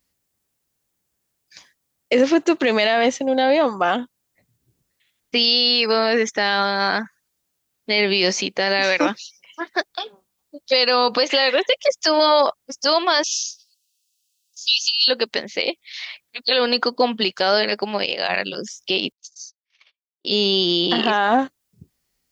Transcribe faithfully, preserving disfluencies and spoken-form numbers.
Esa fue tu primera vez en un avión, ¿va? Sí, vos estaba nerviosita, la verdad. Pero pues la verdad es que estuvo, estuvo más difícil de lo que pensé. Creo que lo único complicado era como llegar a los gates y, Ajá.